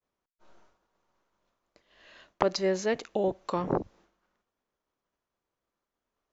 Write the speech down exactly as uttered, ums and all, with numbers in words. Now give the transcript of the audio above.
подвязать окко